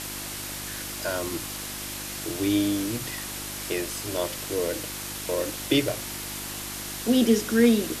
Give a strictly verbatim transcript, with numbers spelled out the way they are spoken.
Um, weed is not good for the fever. Weed is green.